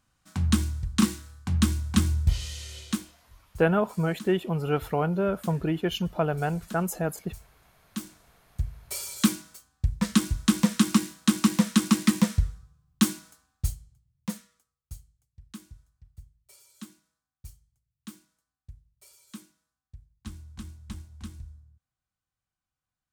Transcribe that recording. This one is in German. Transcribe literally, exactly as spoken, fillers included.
Dennoch möchte ich unsere Freunde vom griechischen Parlament ganz herzlich